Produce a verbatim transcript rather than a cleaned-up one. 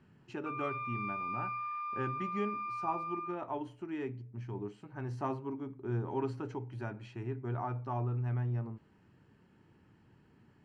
üç ya da dört diyeyim ben ona. Bir gün Salzburg'a, Avusturya'ya gitmiş olursun. Hani Salzburg'u, orası da çok güzel bir şehir. Böyle Alp dağlarının hemen yanında.